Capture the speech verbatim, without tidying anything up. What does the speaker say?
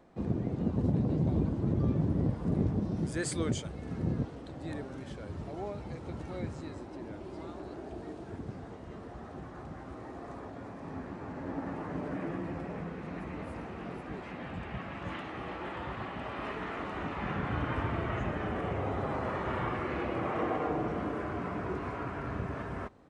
Здесь лучше. Тут дерево мешает. А вот это твое здесь затерялось.